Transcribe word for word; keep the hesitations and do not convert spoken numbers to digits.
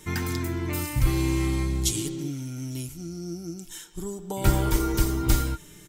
จิตนิ่งรู้บ่